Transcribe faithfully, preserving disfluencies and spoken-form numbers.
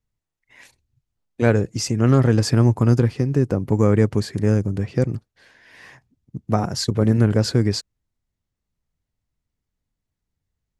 Claro, y si no nos relacionamos con otra gente, tampoco habría posibilidad de contagiarnos. Va, suponiendo el caso de que